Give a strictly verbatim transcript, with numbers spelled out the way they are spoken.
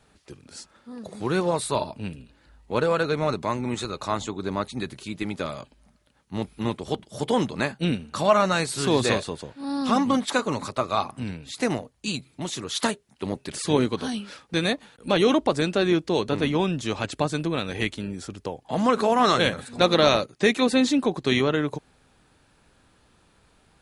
てるんです、うん、これはさ、うん、我々が今まで番組してた感触で街に出て聞いてみたものと ほ, ほとんどね、うん、変わらない数字で、そうそうそうそう、うん、半分近くの方がしてもいい、むしろしたいと思ってる、そういうこと、はい、でね、まあ、ヨーロッパ全体でいうとだいたい よんじゅうはちパーセント ぐらいの平均にすると、うん、あんまり変わらないじゃないですか、ええ、だから提供先進国と言われる